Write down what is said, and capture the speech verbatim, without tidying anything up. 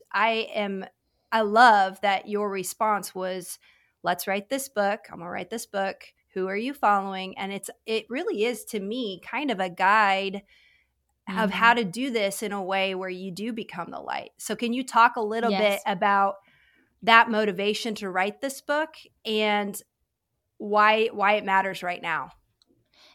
I am, I love that your response was, let's write this book. I'm going to write this book. Who are you following? And it's, it really is to me kind of a guide mm-hmm. of how to do this in a way where you do become the light. So can you talk a little yes. bit about that motivation to write this book and why, why it matters right now?